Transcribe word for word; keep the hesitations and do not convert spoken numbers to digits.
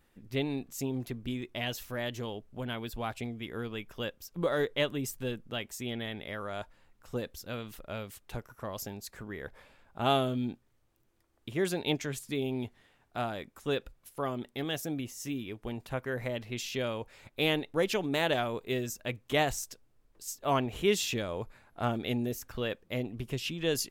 didn't seem to be as fragile when I was watching the early clips, or at least the like C N N era clips of, of Tucker Carlson's career. Um, here's an interesting uh, clip from M S N B C when Tucker had his show, and Rachel Maddow is a guest on his show um, in this clip, and because she does